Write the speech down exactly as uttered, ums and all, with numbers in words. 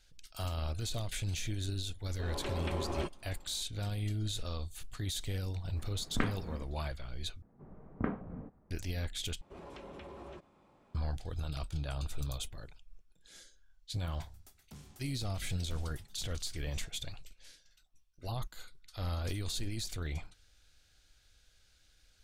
Uh, this option chooses whether it's going to use the X values of prescale and postscale or the Y values. The, the X just more important than up and down for the most part. So now, these options are where it starts to get interesting. Lock, uh, you'll see these three.